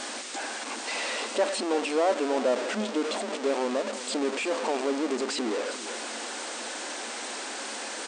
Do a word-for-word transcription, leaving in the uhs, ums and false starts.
Cartimandua demanda plus de troupes des Romains qui ne purent qu'envoyer des auxiliaires.